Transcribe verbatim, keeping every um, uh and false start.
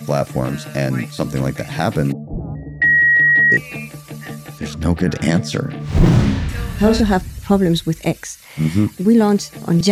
platforms and something like that happened, it, there's no good answer. I also have problems with X. Mm-hmm. We launched on